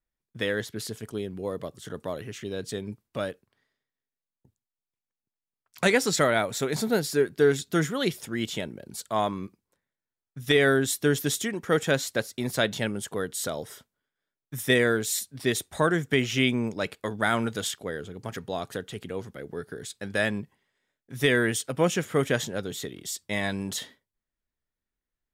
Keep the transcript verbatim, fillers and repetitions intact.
there specifically and more about the sort of broader history that's in. But I guess let's start out. So in some sense, there, there's there's really three Tiananmens. Um, there's there's the student protest that's inside Tiananmen Square itself. There's this part of Beijing, like around the squares, like a bunch of blocks that are taken over by workers. And then there's a bunch of protests in other cities. And